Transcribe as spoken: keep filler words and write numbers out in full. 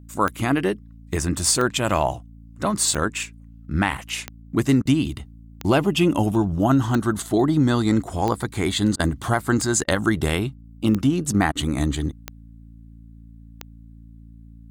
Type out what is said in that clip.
for a candidate isn't to search at all. Don't search. Match with Indeed. Leveraging over one hundred forty million qualifications and preferences every day, Indeed's matching engine